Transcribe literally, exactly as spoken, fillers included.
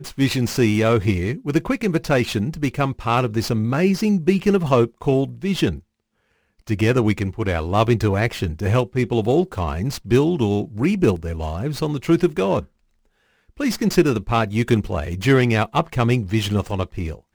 It's Vision C E O here with a quick invitation to become part of this amazing beacon of hope called Vision. Together we can put our love into action to help people of all kinds build or rebuild their lives on the truth of God. Please consider the part you can play during our upcoming Vision-a-thon appeal.